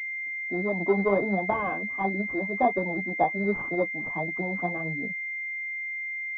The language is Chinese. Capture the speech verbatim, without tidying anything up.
比如说你工作了一年半，他离职会再给你一笔百分之十的补偿金，相当于。